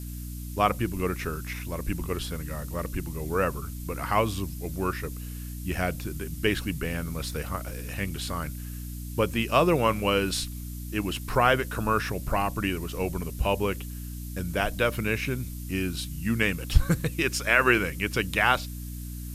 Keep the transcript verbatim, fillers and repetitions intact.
A lot of people go to church. A lot of people go to synagogue. A lot of people go wherever. But houses of, of worship, you had to basically ban unless they hanged a sign. But the other one was, it was private commercial property that was open to the public. And that definition is, you name it. It's everything. It's a gas